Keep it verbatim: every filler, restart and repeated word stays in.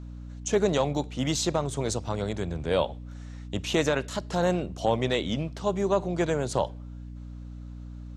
최근 영국 비비씨 방송에서 방영이 됐는데요. 이 피해자를 탓하는 범인의 인터뷰가 공개되면서